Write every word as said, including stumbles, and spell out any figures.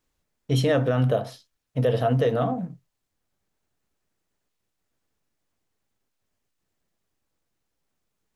Diseño de plantas. Interesante, ¿no?